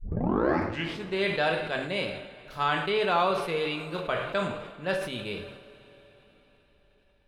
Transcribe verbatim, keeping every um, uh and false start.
जिसदे डर कन्नै खांडे राव सेरिंगपट्टम नस्सी गे।